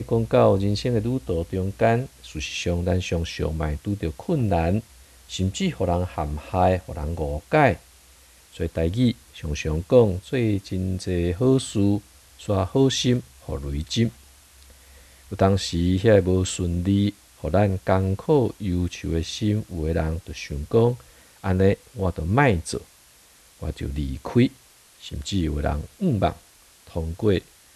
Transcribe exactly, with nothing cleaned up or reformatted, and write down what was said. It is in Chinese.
讲到人生的旅途中间，事实上咱常常嘛拄着困难，甚至互人陷害、互人误解。所以台语常常讲做真济好事，煞好心互雷针。有当时遐无顺利，互咱艰苦忧愁的心，有的人就想讲，安尼我就莫做，我就离开，甚至有的人毋捌通过